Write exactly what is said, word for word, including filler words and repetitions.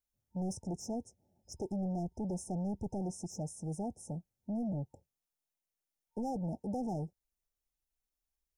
Но исключать, что именно оттуда со мной пытались сейчас связаться, не мог. «Ладно, давай».